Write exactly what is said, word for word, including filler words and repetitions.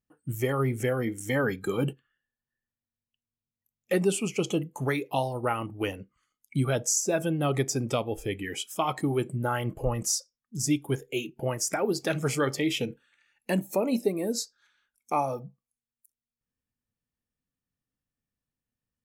very, very, very good. And this was just a great all-around win. You had seven Nuggets in double figures. Facu with nine points. Zeke with eight points. That was Denver's rotation. And funny thing is, uh,